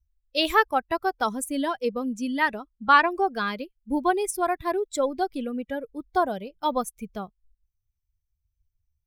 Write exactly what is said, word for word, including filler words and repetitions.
ଏହା କଟକ ତହସିଲ ଏବଂ ଜିଲ୍ଲାର ବାରଙ୍ଗ ଗାଁରେ ଭୁବନେଶ୍ୱରଠାରୁ ଚଉଦ କିଲୋମିଟର ଉତ୍ତରରେ ଅବସ୍ଥିତ ।